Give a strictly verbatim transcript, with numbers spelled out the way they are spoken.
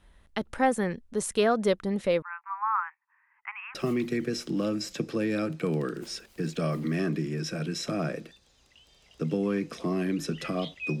At present, the scale dipped in favor of Milan. Tommy Davis loves to play outdoors. His dog Mandy is at his side. The boy climbs atop the